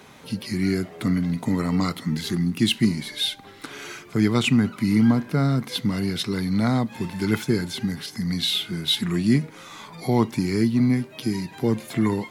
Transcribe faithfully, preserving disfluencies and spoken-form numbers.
και η κυρία των ελληνικών γραμμάτων, της ελληνικής ποίησης. Θα διαβάσουμε ποίηματα της Μαρίας Λαϊνά από την τελευταία της μέχρι στιγμής συλλογή, «Ό,τι έγινε», και υπότιτλο